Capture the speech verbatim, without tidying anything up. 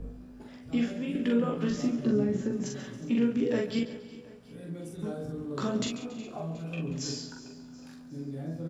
If we do not receive the license, it will be again continue the operations.